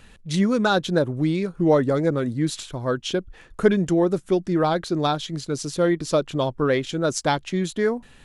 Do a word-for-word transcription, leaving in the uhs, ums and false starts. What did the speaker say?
Do you imagine that we, who are young and unused to hardship, could endure the filthy rags and lashings necessary to such an operation as statues do?